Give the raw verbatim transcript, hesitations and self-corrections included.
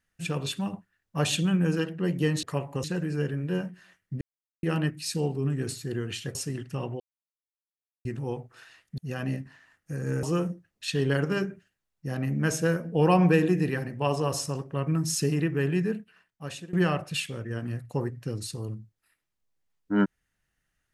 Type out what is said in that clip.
çalışma aşının özellikle genç Kafkaslar üzerinde bir yan etkisi olduğunu gösteriyor. İşte iltihabı o yani e, bazı şeylerde yani mesela oran bellidir, yani bazı hastalıklarının seyri bellidir. Aşırı bir artış var yani Covid'den sonra. Hı.